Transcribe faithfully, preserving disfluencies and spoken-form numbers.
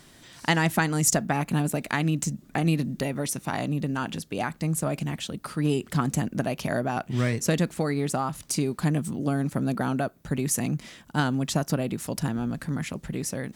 And I finally stepped back and I was like, I need to, I need to diversify. I need to not just be acting so I can actually create content that I care about. Right. So I took four years off to kind of learn from the ground up producing, um, which that's what I do full time. I'm a commercial producer.